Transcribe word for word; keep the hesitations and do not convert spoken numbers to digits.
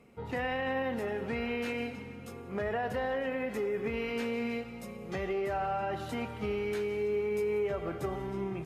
चैन भी मेरा दर्द भी मेरी आशिकी अब तुम